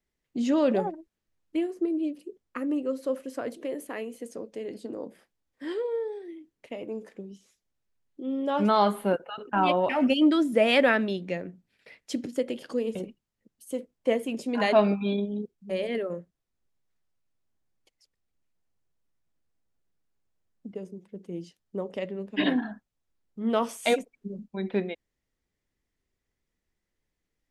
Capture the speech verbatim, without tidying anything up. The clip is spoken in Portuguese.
Juro. É. Deus me livre. Amiga, eu sofro só de pensar em ser solteira de novo. Credo em cruz. Nossa, Nossa, conhecer total. alguém do zero, amiga. Tipo, você tem que conhecer. Você ter essa A intimidade do família. zero. Deus me proteja. Não quero nunca mais. Nossa. Eu penso muito nisso.